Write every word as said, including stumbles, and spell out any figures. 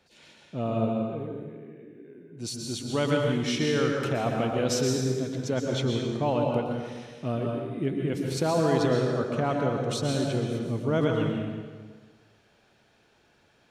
uh, this this revenue share cap, I guess. I'm not exactly sure what you call it, but uh, if, if salaries are, are capped at a percentage of, of revenue,